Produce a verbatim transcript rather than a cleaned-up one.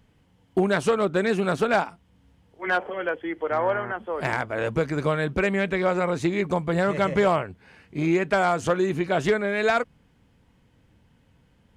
¿Una sola o tenés una sola? Una sola, sí, por ahora una sola. Ah, pero después que con el premio este que vas a recibir con Peñarol campeón y esta solidificación en el arco,